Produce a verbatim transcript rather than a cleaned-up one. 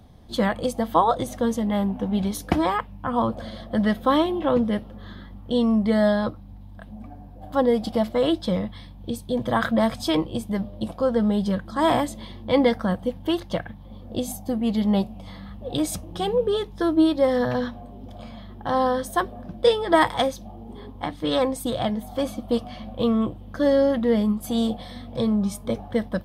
Is the fold is consonant to be the square root, the fine rounded in the phonological feature is introduction is the equal the major class, and the collective feature is to be the net is can be to be the uh, something that is efficiency and specific includency and distinctive